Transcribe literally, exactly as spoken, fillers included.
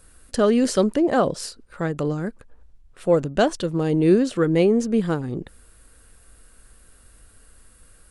"Tell you something else," cried the lark, "for the best of my news remains behind."